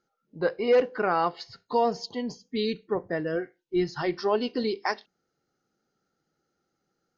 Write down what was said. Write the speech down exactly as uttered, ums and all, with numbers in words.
The aircraft's constant-speed propeller is hydraulically actuated.